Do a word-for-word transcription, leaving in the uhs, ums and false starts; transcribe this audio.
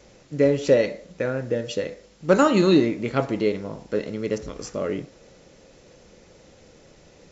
damn shag that one damn shag but now you know they they can't predict anymore but anyway that's not the story